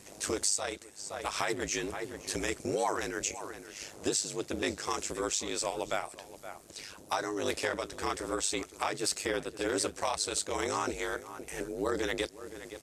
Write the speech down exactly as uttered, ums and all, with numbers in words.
to excite the hydrogen to make more energy. This is what the big controversy is all about. I don't really care about the controversy. I just care that there is a process going on here, and we're going to get